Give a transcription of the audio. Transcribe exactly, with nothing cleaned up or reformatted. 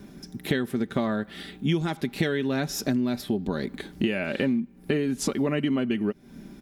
care for the car, you'll have to carry less and less will break. Yeah, and it's like when I do my big